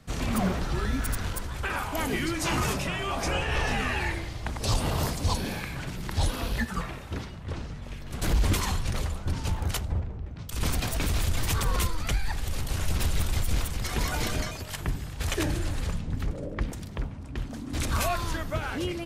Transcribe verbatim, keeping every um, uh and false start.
Watch your back. Healing.